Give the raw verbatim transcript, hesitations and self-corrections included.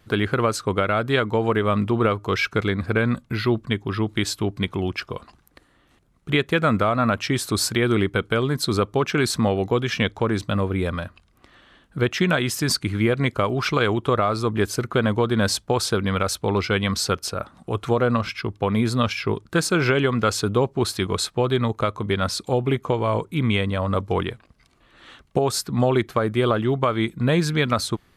Telji Hrvatskog radija govori vam Dubravko Škrlin-Hren, župnik u župi Stupnik Lučko. Prije tjedan dana na čistu srijedu ili pepelnicu započeli smo ovogodišnje korizmeno vrijeme. Većina istinskih vjernika ušla je u to razdoblje crkvene godine s posebnim raspoloženjem srca, otvorenošću, poniznošću, te sa željom da se dopusti Gospodinu kako bi nas oblikovao i mijenjao na bolje. Post, molitva i djela ljubavi neizmjerna su